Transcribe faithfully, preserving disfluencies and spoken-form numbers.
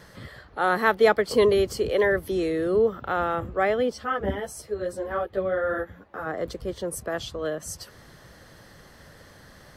uh, have the opportunity to interview uh, Riley Thomas, who is an outdoor uh, education specialist.